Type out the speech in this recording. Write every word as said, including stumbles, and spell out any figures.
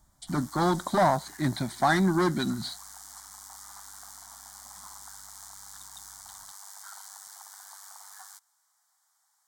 the gold cloth into fine ribbons.